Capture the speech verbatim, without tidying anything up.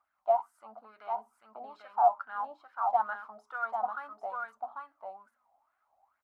Guests including Anisha Faulkner, Gemma from Stories Behind Things,